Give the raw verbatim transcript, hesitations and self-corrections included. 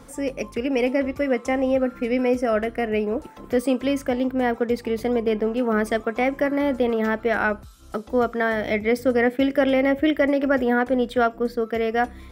Actually मेरे घर भी कोई बच्चा नहीं है, बट फिर भी मैं इसे ऑर्डर कर रही हूँ। तो सिंपली इसका लिंक मैं आपको डिस्क्रिप्शन में दे दूँगी, वहाँ से आपको टाइप करना है। देन यहाँ पे आप आपको अपना एड्रेस वगैरह फिल कर लेना है। फिल करने के बाद यहाँ पे नीचे आपको शो करेगा